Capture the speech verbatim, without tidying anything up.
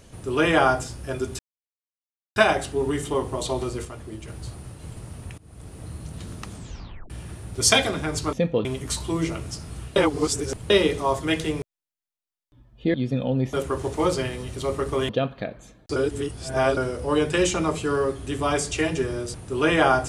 the layout and the text will reflow across all the different regions. The second enhancement Simple. exclusions. It was the way of making here using only that we're proposing is what we're calling jump cuts. So we, uh, the orientation of your device changes, the layout